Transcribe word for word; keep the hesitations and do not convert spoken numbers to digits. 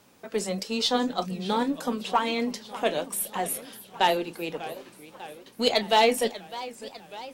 representation of non-compliant products as biodegradable. We advise that